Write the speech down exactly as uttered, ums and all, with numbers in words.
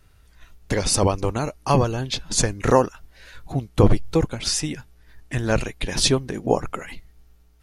Tras abandonar Avalanche se enrola, junto a Víctor García, en la recreación de Warcry.